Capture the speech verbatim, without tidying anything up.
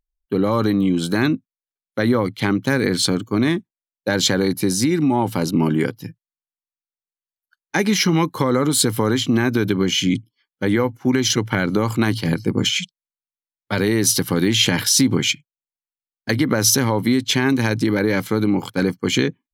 دلار نیوزلند و یا کمتر ارسال کنه در شرایط زیر معاف از مالیاته. اگه شما کالا رو سفارش نداده باشید و یا پولش رو پرداخت نکرده باشید، برای استفاده شخصی باشه. اگه بسته حاوی چند هدیه برای افراد مختلف باشه،